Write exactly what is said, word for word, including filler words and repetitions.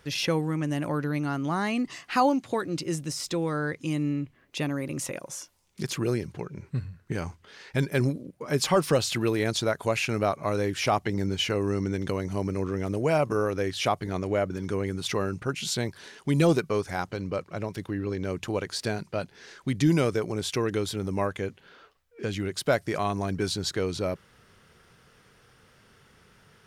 the showroom and then ordering online. How important is the store in generating sales? It's really important. Mm-hmm. Yeah. And and it's hard for us to really answer that question about are they shopping in the showroom and then going home and ordering on the web, or are they shopping on the web and then going in the store and purchasing? We know that both happen, but I don't think we really know to what extent. But we do know that when a store goes into the market, as you would expect, the online business goes up.